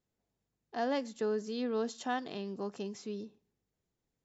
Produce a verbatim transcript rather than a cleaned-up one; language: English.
Alex Josey Rose Chan and Goh Keng Swee